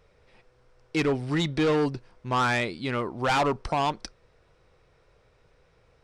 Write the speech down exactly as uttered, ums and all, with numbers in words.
It'll rebuild my, you know, router prompt